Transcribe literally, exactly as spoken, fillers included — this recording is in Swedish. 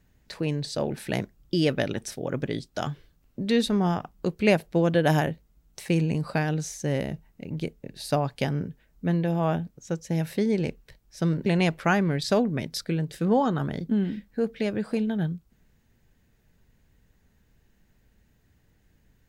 Twin Soul Flame är väldigt svår att bryta. Du som har upplevt både det här tvillingsjäls eh, g- saken, men du har så att säga Filip som är primary soulmate, skulle inte förvåna mig. Mm. Hur upplever du skillnaden?